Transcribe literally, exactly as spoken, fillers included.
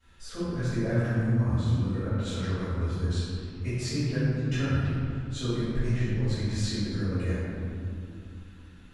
So, as the afternoon paused to move around to start her uncle's visit, it seemed an eternity, so impatient was he to see the girl again.